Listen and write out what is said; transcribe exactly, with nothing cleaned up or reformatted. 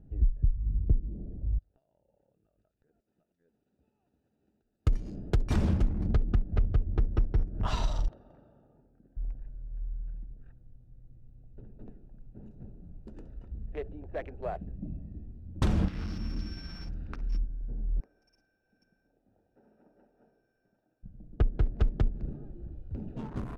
fifteen seconds left.